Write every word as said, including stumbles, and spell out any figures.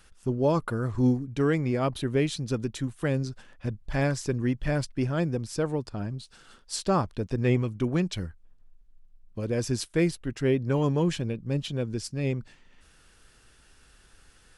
The walker, who, during the observations of the two friends, had passed and repassed behind them several times, stopped at the name of De Winter. But as his face betrayed no emotion at mention of this name,